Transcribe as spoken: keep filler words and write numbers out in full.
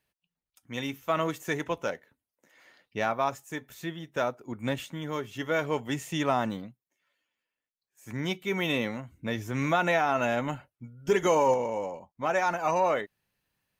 Milí fanoušci hypoték, já vás chci přivítat u dnešního živého vysílání s nikým jiným než s Marianem Drgo. Mariane, ahoj.